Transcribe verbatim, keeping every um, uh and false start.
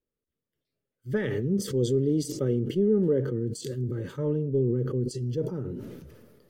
Vance was released by Imperium Records and by Howling Bull Records in Japan.